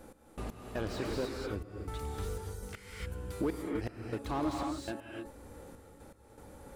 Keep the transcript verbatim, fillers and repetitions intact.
at a successful with the Thomas and